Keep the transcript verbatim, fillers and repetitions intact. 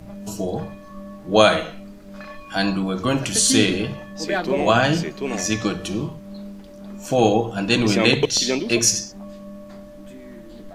for y, and we're going to say y is equal to four, and then we let x